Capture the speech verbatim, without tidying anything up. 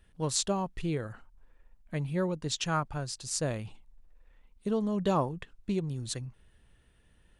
We'll stop here and hear what this chap has to say. It'll no doubt be amusing.